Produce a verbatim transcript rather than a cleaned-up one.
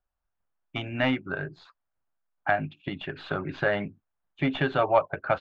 enablers and features. So we're saying features are what the customer